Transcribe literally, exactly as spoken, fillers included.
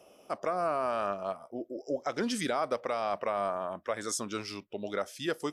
Ah, pra, o, o, a grande virada para a realização de angiotomografia foi